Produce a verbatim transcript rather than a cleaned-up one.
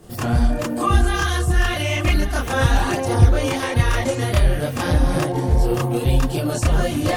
ko za a sare min kafa ta bai hana da rarrafa zo gurin ki masoyiya